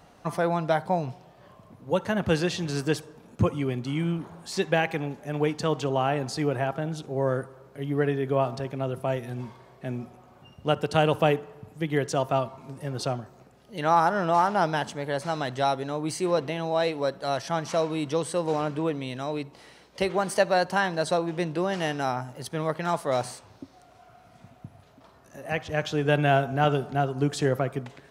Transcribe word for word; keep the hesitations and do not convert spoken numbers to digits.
if I won back home. What kind of position does this put you in? Do you sit back and, and wait till July and see what happens, or are you ready to go out and take another fight and, and let the title fight figure itself out in the summer? You know, I don't know. I'm not a matchmaker. That's not my job. You know, we see what Dana White, what uh, Sean Shelby, Joe Silva want to do with me. You know, we take one step at a time. That's what we've been doing, and uh, it's been working out for us. Actually, actually then uh, now that now that Luke's here, if I could